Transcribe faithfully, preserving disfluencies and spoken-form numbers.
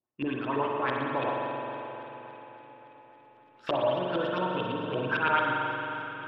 หนึ่งเขารถไฟไม่บอกสองเธอชอบหนีหลงทาง